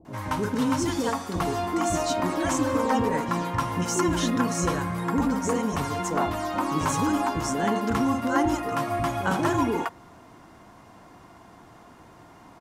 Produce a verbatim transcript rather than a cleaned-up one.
Вот нельзя не отпутать тысячи прекрасных фотографий, и все ваши друзья будут завидовать вам, ведь вы узнали другую планету, а дорогу